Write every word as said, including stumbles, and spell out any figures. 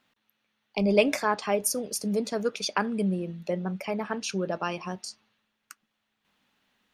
Eine Lenkradheizung ist im Winter wirklich angenehm, wenn man keine Handschuhe dabei hat.